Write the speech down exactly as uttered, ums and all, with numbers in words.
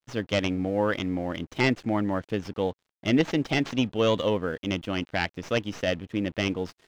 are getting more and more intense, more and more physical, and this intensity boiled over in a joint practice, like you said, between the Bengals